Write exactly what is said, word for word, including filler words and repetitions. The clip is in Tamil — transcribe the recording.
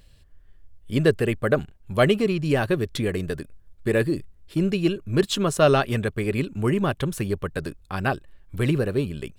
இந்த திரைப்படம் வணிக ரீதியாக வெற்றியடைந்தது, பிறகு ஹிந்தியில் மிர்ச் மசாலா என்ற பெயரில் மொழிமாற்றம் செய்யப்பட்டது, ஆனால் வெளிவரவே இல்லை.